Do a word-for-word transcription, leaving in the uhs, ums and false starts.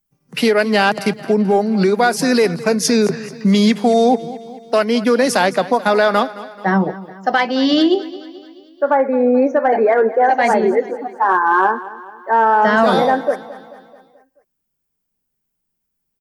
พี่รัญญาทิพย์ภูลวงศ์หรือว่าชื่อเล่นเพิ่นชื่อหมีภูตอนนี้อยู่ในสายกับพวกเขาแล้วเนาะเจ้าสบายดีสบายดีสบายดีอรุณแก้วสบายดีสุภาษาเอ่อแนะนำตัว